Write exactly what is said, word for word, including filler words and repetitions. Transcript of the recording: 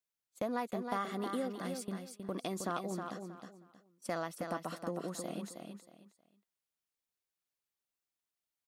Sen laitan päähäni iltaisin, kun en saa unta. Sellaista tapahtuu usein.